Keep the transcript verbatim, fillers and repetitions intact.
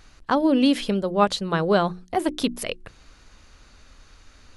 I will leave him the watch in my will as a keepsake.